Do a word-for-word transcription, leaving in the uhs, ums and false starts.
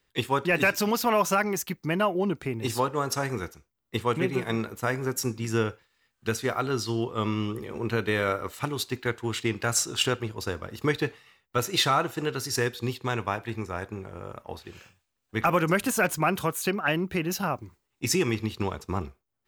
Ich wollt, ja, ich, dazu muss man auch sagen, es gibt Männer ohne Penis. Ich wollte nur ein Zeichen setzen. Ich wollte wirklich ein Zeichen setzen, diese, dass wir alle so ähm, unter der Phallus-Diktatur stehen, das stört mich auch selber. Ich möchte, was ich schade finde, dass ich selbst nicht meine weiblichen Seiten äh, ausleben kann. Wirklich. Aber du möchtest als Mann trotzdem einen Penis haben. Ich sehe mich nicht nur als Mann.